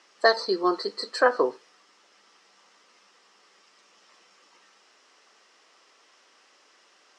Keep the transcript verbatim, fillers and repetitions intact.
that he wanted to travel.